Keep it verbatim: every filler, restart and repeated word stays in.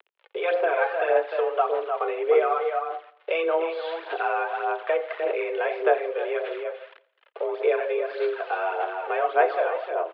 De eerste rechte zondag van die nuwe jaar en ons uh, kyk en luister en beleef ons erediens uh, by ons huis.